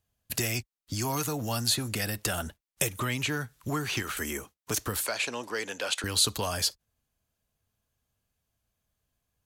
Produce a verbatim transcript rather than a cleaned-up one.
Day, you're the ones who get it done. At Grainger, we're here for you with professional-grade industrial supplies.